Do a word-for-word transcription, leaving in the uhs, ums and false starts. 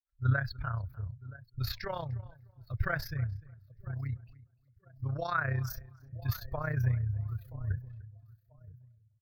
the less powerful, the strong oppressing the weak, the wise despising the foolish.